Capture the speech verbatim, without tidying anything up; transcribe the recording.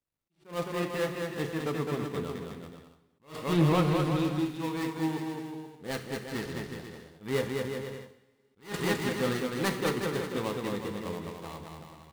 Na světě ještě to dokončeno. Vlastní hlas zmíní člověku, jak se chci. Věř, věř, věř, věř, věř, nechtěl bych cestovat těmi těmi sám.